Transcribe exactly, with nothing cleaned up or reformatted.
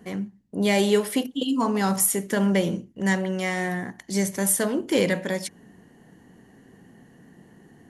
né? E aí eu fiquei em home office também na minha gestação inteira, praticamente.